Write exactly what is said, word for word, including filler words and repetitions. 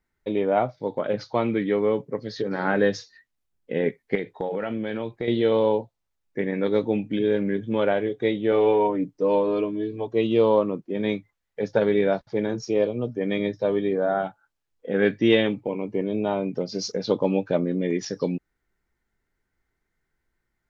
realidad fue cua- es cuando yo veo profesionales eh, que cobran menos que yo, teniendo que cumplir el mismo horario que yo y todo lo mismo que yo, no tienen estabilidad financiera, no tienen estabilidad eh, de tiempo, no tienen nada. Entonces eso como que a mí me dice como